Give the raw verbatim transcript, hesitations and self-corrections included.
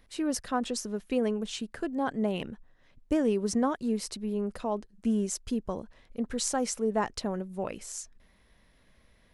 She was conscious of a feeling which she could not name. Billy was not used to being called "these people" in precisely that tone of voice.